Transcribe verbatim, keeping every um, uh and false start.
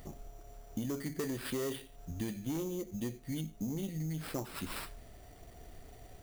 Il occupait le siège de Digne depuis mille huit cent six.